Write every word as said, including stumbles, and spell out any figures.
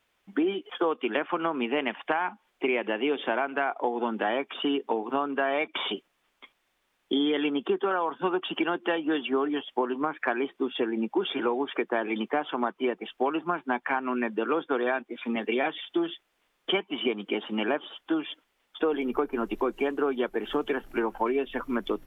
μπει στο τηλέφωνο μηδέν επτά τριάντα δύο σαράντα ογδόντα έξι ογδόντα έξι. Η ελληνική τώρα Ορθόδοξη Κοινότητα Άγιος Γεώργιος της πόλης μας καλεί στους ελληνικούς συλλόγους και τα ελληνικά σωματεία της πόλης μας να κάνουν εντελώς δωρεάν τις συνεδριάσεις τους και τις γενικές συνελεύσεις τους στο Ελληνικό Κοινοτικό Κέντρο. Για περισσότερες πληροφορίες έχουμε το